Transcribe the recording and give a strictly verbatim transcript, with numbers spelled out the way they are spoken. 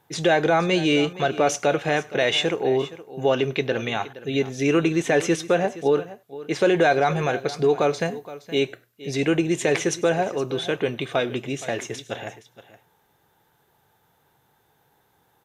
इस डायग्राम में ये हमारे पास कर्व है प्रेशर और वॉल्यूम के दरमियान, तो ये जीरो डिग्री सेल्सियस पर है और इस वाले डायग्राम में हमारे पास दो कर्व्स हैं, एक जीरो डिग्री सेल्सियस पर है और दूसरा पच्चीस डिग्री सेल्सियस पर है।